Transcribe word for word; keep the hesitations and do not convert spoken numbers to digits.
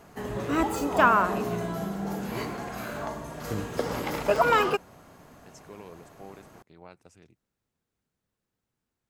아 진짜. El psicólogo de los pobres porque igual te hace